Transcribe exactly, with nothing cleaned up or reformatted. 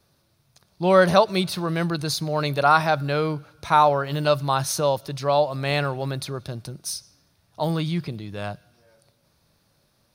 Lord, help me to remember this morning that I have no power in and of myself to draw a man or woman to repentance. Only you can do that.